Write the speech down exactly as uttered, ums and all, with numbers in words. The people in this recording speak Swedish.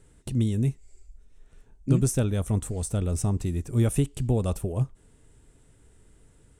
Mini. Då mm. beställde jag från två ställen samtidigt och jag fick båda två.